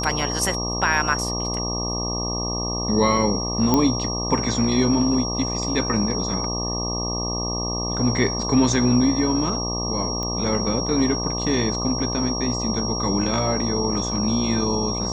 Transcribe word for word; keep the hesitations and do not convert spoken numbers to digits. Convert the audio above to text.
español, entonces paga más, ¿viste? Wow, no, y que- porque es un idioma muy difícil de aprender, o sea, como que como segundo idioma, wow, la verdad te admiro porque es completamente distinto el vocabulario, los sonidos, las